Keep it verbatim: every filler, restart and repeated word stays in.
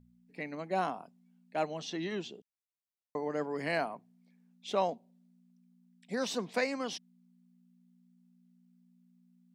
the kingdom of God. God wants to use it for whatever we have. So, here's some famous